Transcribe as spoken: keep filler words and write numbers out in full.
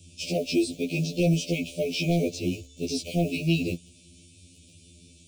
Structures begin to demonstrate functionality that is currently needed.